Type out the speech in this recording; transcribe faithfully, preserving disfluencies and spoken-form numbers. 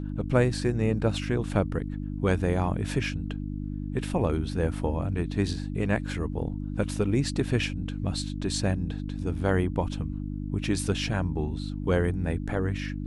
a place in the industrial fabric where they are efficient. It follows, therefore, and it is inexorable, that the least efficient must descend to the very bottom, which is the shambles wherein they perish